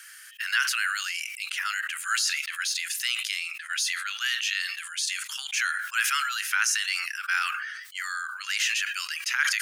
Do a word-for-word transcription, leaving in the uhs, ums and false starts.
And that's when I really encountered diversity, diversity of thinking, diversity of religion, diversity of culture. What I found really fascinating about your relationship building tactics